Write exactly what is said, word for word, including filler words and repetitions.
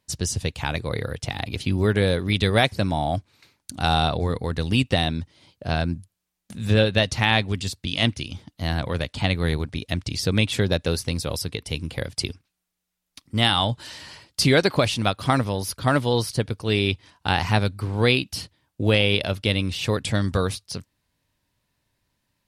specific category or a tag. If you were to redirect them all uh, or, or delete them, um, the that tag would just be empty, uh, or that category would be empty. So make sure that those things also get taken care of too. Now, to your other question about carnivals, carnivals typically uh, have a great way of getting short-term bursts of